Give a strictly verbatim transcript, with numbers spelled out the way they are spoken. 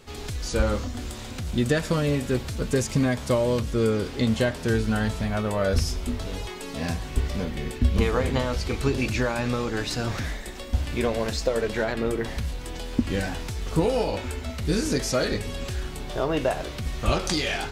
So you definitely need to disconnect all of the injectors and everything, otherwise, yeah, no good. Yeah, right now it's completely dry motor, so you don't want to start a dry motor. Yeah. Cool. This is exciting. Tell me about it. Fuck yeah.